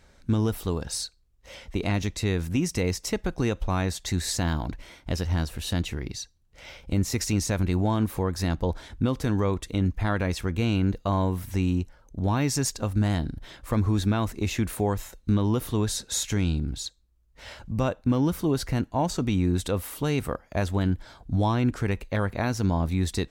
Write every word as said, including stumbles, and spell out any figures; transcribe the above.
Mellifluous. The adjective these days typically applies to sound, as it has for centuries. In sixteen seventy-one, for example, Milton wrote in Paradise Regained of the wisest of men, from whose mouth issued forth mellifluous streams. But mellifluous can also be used of flavor, as when wine critic Eric Asimov used it